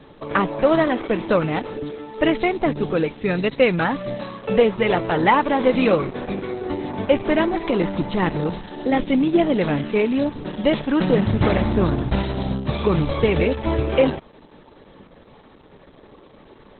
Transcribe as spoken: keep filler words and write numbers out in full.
a todas las personas, presenta su colección de temas desde la Palabra de Dios. Esperamos que al escucharlos, la semilla del Evangelio dé fruto en su corazón. Con ustedes, el